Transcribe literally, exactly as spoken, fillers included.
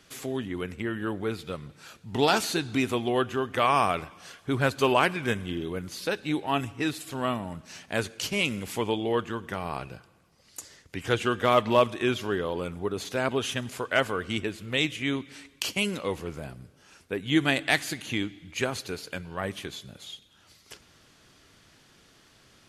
for you and hear your wisdom. Blessed be the Lord your God, who has delighted in you and set you on his throne as king for the Lord your God. Because your God loved Israel and would establish him forever, he has made you king over them, that you may execute justice and righteousness.